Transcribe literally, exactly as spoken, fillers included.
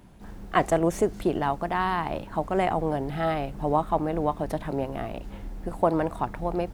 อาจจะรู้สึกผิดแล้วก็ได้เขาก็เลยเอาเงินให้เพราะว่าเขาไม่รู้ว่าเขาจะทำยังไงคือคนมันขอโทษไม่